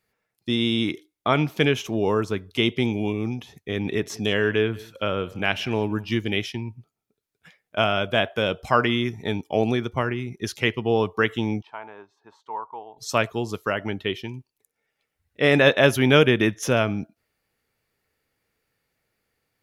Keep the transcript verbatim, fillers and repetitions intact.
the unfinished war is a gaping wound in its narrative of national rejuvenation, uh, that the party and only the party is capable of breaking China's historical cycles of fragmentation. And as we noted, it's um,